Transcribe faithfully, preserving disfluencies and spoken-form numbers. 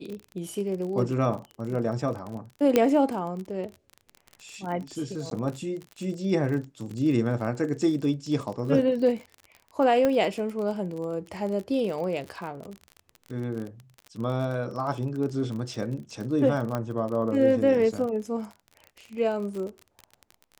一系列的卧底。我知道，我知道梁孝堂嘛。对，梁孝堂，对。是是什么狙狙击还是主机里面，反正这个这一堆机好多个。对对对，后来又衍生出了很多他的电影，我也看了。对对对，什么拉寻哥之什么前前罪犯，乱七八糟的。对对对，没错没错，是这样子。